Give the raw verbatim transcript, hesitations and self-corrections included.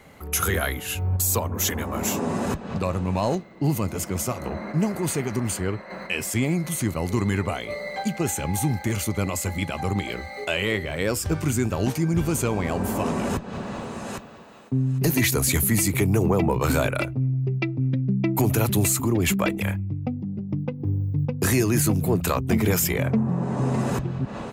Reais, só nos cinemas. Dorme mal? Levanta-se cansado. Não consegue adormecer? Assim é impossível dormir bem. E passamos um terço da nossa vida a dormir. A E H S apresenta a última inovação em almofada. A distância física não é uma barreira. Contrata um seguro em Espanha. Realiza um contrato na Grécia.